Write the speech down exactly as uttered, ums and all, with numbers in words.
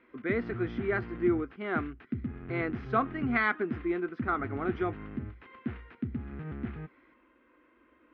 But basically, she has to deal with him, and something happens at the end of this comic. I want to jump